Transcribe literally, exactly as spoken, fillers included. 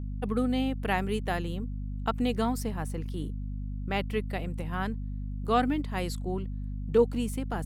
अबड़ू ने प्राइमरी तालीम अपने गांव से हासिल की। मैट्रिक का इम्तिहान गवर्नमेंट हाई स्कूल, डोकरी से पास